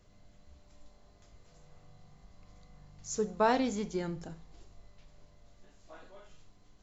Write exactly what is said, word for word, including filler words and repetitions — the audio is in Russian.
судьба резидента